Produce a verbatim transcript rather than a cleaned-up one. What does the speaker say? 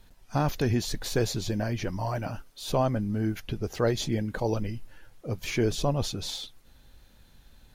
After his successes in Asia Minor, Cimon moved to the Thracian colony of Chersonesus.